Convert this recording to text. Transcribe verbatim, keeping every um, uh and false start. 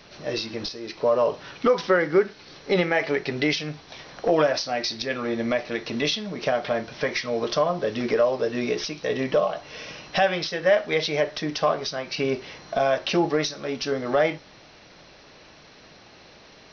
as you can see, is quite old. Looks very good, in immaculate condition. All our snakes are generally in immaculate condition. We can't claim perfection all the time. They do get old, they do get sick, they do die. Having said that, we actually had two tiger snakes here uh, killed recently during a raid.